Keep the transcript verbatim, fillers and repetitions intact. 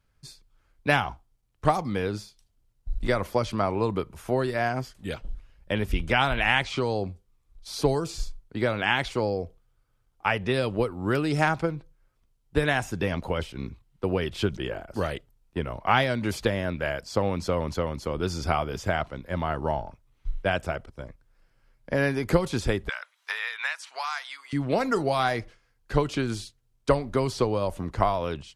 Now, problem is, you got to flush them out a little bit before you ask. Yeah. And if you got an actual source, you got an actual idea of what really happened, then ask the damn question the way it should be asked. Right. You know, I understand that so-and-so and so-and-so, this is how this happened. Am I wrong? That type of thing. And the coaches hate that. And that's why you, you wonder why coaches don't go so well from college